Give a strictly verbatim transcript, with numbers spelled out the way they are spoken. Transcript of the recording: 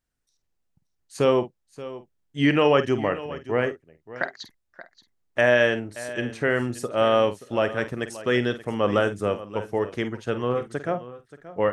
So, so you know I do marketing, you know I do right? Marketing, right? Correct. Correct. And, and in terms in of, terms like, of, I can explain like, it from a lens of before Cambridge Analytica, or